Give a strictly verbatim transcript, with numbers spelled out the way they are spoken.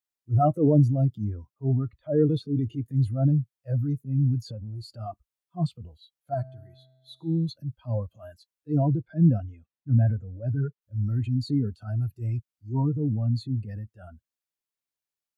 Without the ones like you, who work tirelessly to keep things running, everything would suddenly stop. Hospitals, factories, schools, and power plants, they all depend on you. No matter the weather, emergency, or time of day, you're the ones who get it done.